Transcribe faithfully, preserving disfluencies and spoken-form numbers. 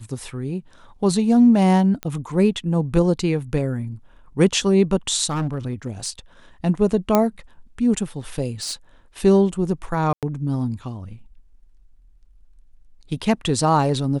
of the three was a young man of great nobility of bearing, richly but somberly dressed, and with a dark, beautiful face, filled with a proud melancholy. He kept his eyes on the